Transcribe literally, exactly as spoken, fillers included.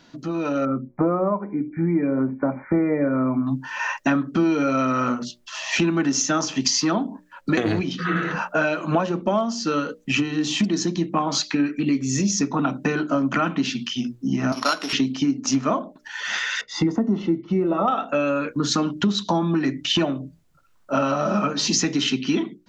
un peu euh, peur et puis euh, ça fait euh, un peu euh, film de science-fiction. Mais mmh. oui, euh, moi je pense, je suis de ceux qui pensent qu'il existe ce qu'on appelle un grand échiquier. Il y a un grand échiquier divin. Sur cet échiquier-là, euh, nous sommes tous comme les pions euh, sur cet échiquier.